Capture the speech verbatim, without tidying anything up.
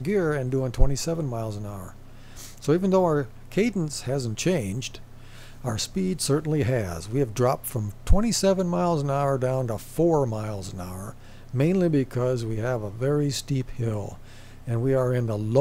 gear and doing twenty-seven miles an hour. So even though our cadence hasn't changed, our speed certainly has. We have dropped from twenty-seven miles an hour down to four miles an hour, mainly because we have a very steep hill and we are in the low